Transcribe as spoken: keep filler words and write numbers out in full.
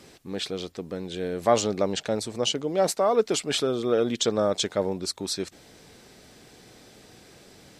Myślę, że to będzie ważne dla mieszkańców naszego miasta, ale też myślę, że liczę na ciekawą dyskusję.